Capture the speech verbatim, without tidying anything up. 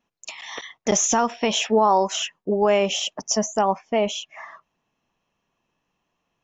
The selfish Welsh wish to sell fish.